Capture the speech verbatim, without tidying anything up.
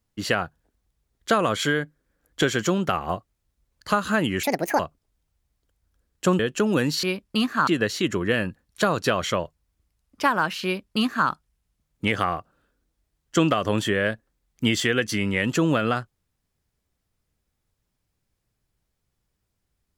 一下，赵老师，这是中岛，他汉语说得不错。中学中文系您好系的系主任赵教授。赵老师您好。你好，中岛同学，你学了几年中文了？